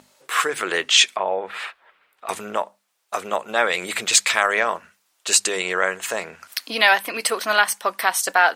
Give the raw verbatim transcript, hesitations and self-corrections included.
privilege of of not of not knowing. You can just carry on, just doing your own thing. You know, I think we talked on the last podcast about